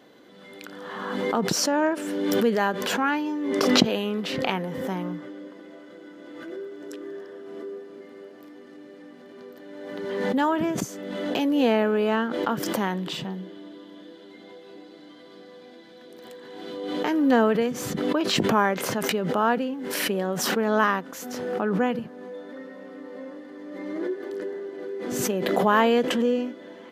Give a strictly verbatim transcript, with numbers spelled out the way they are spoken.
Observe without trying to change anything. Notice any area of tension. And notice which parts of your body feels relaxed already. Sit quietly